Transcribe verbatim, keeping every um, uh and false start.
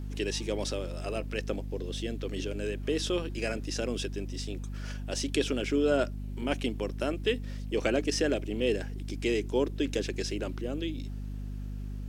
quiere decir que vamos a, a dar préstamos por doscientos millones de pesos y garantizar un setenta y cinco. Así que es una ayuda más que importante y ojalá que sea la primera y que quede corto y que haya que seguir ampliando y